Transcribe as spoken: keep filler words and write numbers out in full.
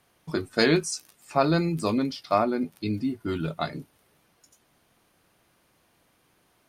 Auch im Fels fallen Sonnenstrahlen in die Höhle ein.